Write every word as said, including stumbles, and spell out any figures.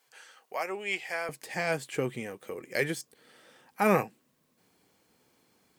Why do we have Taz choking out Cody? I just, I don't know.